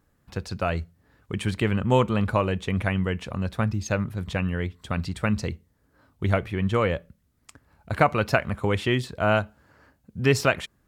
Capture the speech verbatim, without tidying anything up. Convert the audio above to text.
to today, which was given at Magdalen College in Cambridge on the twenty-seventh of January twenty twenty. We hope you enjoy it. A couple of technical issues. Uh, this lecture